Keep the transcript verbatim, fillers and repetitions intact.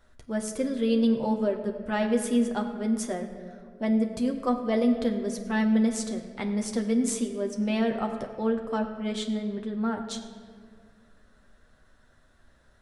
It was still reigning over the privacies of Windsor when the Duke of Wellington was Prime Minister and Mister Vincy was Mayor of the old corporation in Middlemarch.